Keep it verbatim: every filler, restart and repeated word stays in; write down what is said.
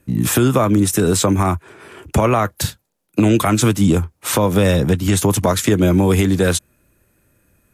Fødevareministeriet, som har pålagt nogle grænseværdier for, hvad, hvad de her store tobaksfirmaer må hælde i deres